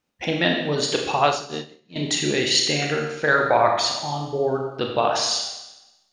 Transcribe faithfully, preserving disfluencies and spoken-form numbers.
Payment was deposited into a standard fare box on board the bus.